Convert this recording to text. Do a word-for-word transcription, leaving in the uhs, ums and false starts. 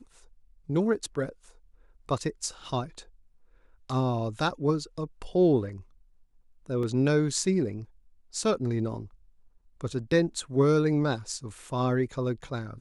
nor its breadth, but its height. Ah, that was appalling. There was no ceiling, certainly none, but a dense whirling mass of fiery-coloured clouds.